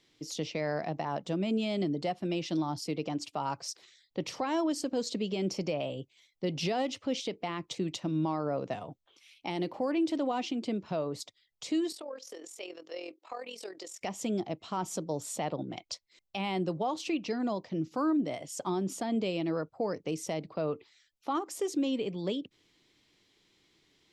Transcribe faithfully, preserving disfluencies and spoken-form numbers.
to share about Dominion and the defamation lawsuit against Fox. The trial was supposed to begin today. The judge pushed it back to tomorrow, though. And according to the Washington Post, two sources say that the parties are discussing a possible settlement. And the Wall Street Journal confirmed this on Sunday in a report. They said, quote, Fox has made a late